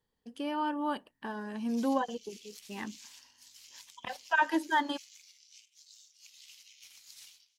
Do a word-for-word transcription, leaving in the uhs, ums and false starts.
के और वो अ, हिंदू वाली देखी थी हैं। पाकिस्तानी